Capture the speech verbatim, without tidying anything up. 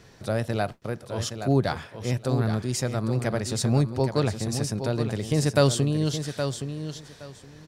A través de la red oscura. Esto es una noticia también que apareció hace muy poco. La Agencia Central de Inteligencia de Estados Unidos